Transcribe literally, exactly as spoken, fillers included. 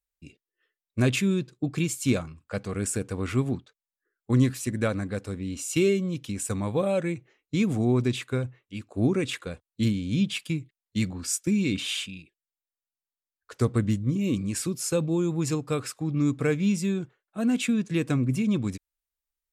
Ночуют у крестьян, которые с этого живут. У них всегда наготове и сенники, и самовары, и водочка, и курочка, и яички, и густые щи. Кто победнее, несут с собою в узелках скудную провизию, а ночуют летом где-нибудь